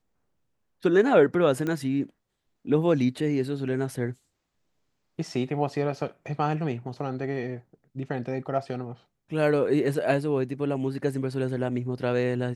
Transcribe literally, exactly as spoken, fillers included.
Suelen haber, pero hacen así, los boliches y eso suelen hacer. Y sí, tipo así, era eso- es más de lo mismo, solamente que diferente decoración nomás. Claro, y eso- a eso voy, tipo la música siempre suele ser la misma otra vez, la